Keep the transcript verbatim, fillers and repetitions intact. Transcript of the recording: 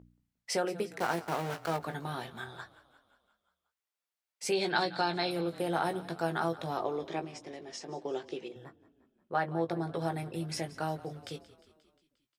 Se oli pitkä aika olla kaukana maailmalla. Siihen aikaan ei ollut vielä ainuttakaan autoa ollut rämistelemässä Mukulakivillä. Vain muutaman tuhannen ihmisen kaupunki,